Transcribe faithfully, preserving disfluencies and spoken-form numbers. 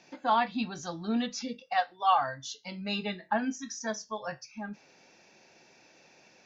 I thought he was a lunatic at large and made an unsuccessful attempt